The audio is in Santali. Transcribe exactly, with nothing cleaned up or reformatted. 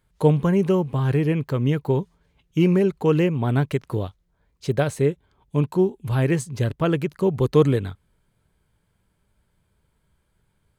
ᱠᱳᱢᱯᱟᱱᱤ ᱫᱚ ᱵᱟᱦᱨᱮ ᱨᱮᱱ ᱠᱟᱹᱢᱤᱭᱟᱹ ᱠᱚ ᱤᱼᱢᱮᱞ ᱠᱳᱞᱮ ᱢᱟᱱᱟ ᱠᱮᱫ ᱠᱚᱣᱟ ᱪᱮᱫᱟᱜ ᱥᱮ ᱩᱱᱠᱩ ᱵᱷᱟᱭᱨᱟᱥ ᱡᱟᱨᱯᱟ ᱞᱟᱹᱜᱤᱫ ᱠᱚ ᱵᱚᱛᱚᱨ ᱞᱮᱱᱟ ᱾